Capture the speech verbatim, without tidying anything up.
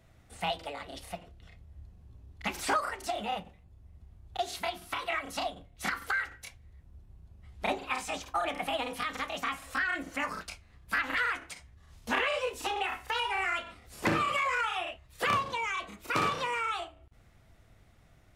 Feigeland nicht finden. Suchen Sie ihn! Ich will Feigeland sehen! Sofort! Wenn er sich ohne Befehl entfernt hat, ist das Fahnenflucht! Verrat! Bringen Sie mir Feigeland! Feigeland! Feigeland! Feigeland!